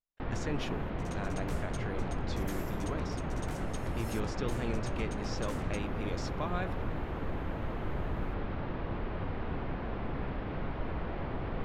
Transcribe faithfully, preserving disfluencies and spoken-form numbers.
essential uh, manufacturing to the U S. If you're still hanging to get yourself a P S five,